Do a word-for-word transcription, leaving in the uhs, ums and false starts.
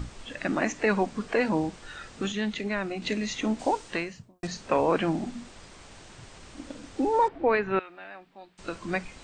É mais terror por terror. Os de antigamente eles tinham um contexto, uma história, um, uma coisa, né? Um ponto, como é que